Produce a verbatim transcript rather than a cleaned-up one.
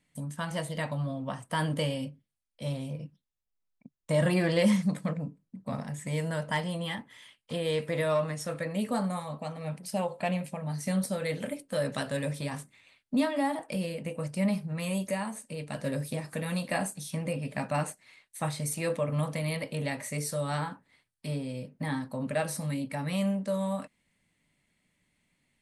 infancias era como bastante eh, terrible, por, siguiendo esta línea, eh, pero me sorprendí cuando, cuando me puse a buscar información sobre el resto de patologías. Ni hablar eh, de cuestiones médicas, eh, patologías crónicas y gente que capaz falleció por no tener el acceso a, eh, nada, comprar su medicamento